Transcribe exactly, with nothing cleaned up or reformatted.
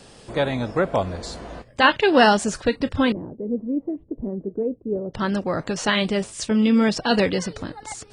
getting a grip on this. Doctor Wells is quick to point out that his research depends a great deal upon the work of scientists from numerous other disciplines.